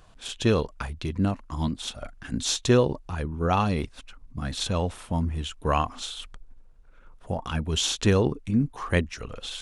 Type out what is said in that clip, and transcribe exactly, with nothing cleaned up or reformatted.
Still I did not answer, and still I writhed myself from his grasp, for I was still incredulous.